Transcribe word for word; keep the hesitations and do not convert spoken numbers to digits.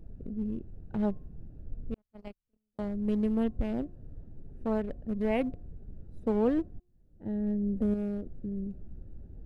we have we are selecting the minimal pair for red sole and uh,